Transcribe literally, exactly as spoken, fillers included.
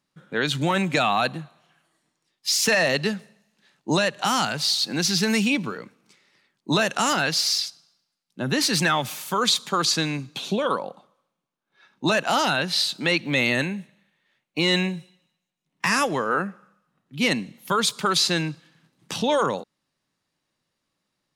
there is one God, said, let us, and this is in the Hebrew, let us, now this is now first person plural, let us make man in our, again, first person plural.